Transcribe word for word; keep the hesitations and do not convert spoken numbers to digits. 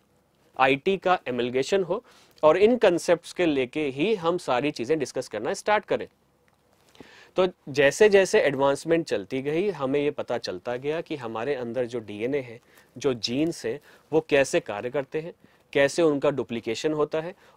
IT का एमलगेशन हो और इन कंसेप्ट्स के लेके ही हम सारी चीजें डिस्कस करना स्टार्ट करें। तो जैसे जैसे एडवांसमेंट चलती गई हमें ये पता चलता गया कि हमारे अंदर जो डीएनए है, जो जीन्स है, वो कैसे कार्य करते हैं, कैसे उनका डुप्लीकेशन होता है